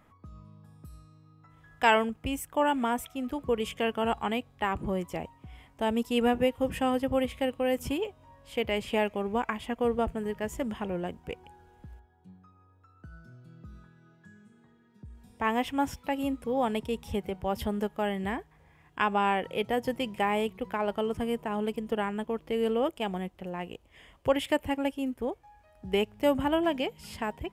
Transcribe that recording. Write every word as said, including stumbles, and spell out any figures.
কারণ পিস করা মাছ কিন্তু পরিষ্কার করা অনেক টাফ হয়ে যায়। তো আমি কিভাবে খুব সহজে পরিষ্কার করেছি সেটাই শেয়ার করব, আশা করব আপনাদের কাছে ভালো লাগবে। পাঙাশ মাছটা কিন্তু অনেকেই খেতে পছন্দ করে না, আবার এটা যদি গায়ে একটু কালো কালো থাকে তাহলে কিন্তু রান্না করতে গেলেও কেমন একটা লাগে। পরিষ্কার থাকলে কিন্তু দেখতেও ভালো লাগে, সাথে